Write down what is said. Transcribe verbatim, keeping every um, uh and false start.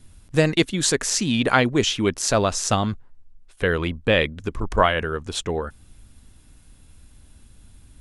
Then if you succeed, I wish you would sell us some," fairly begged the proprietor of the store.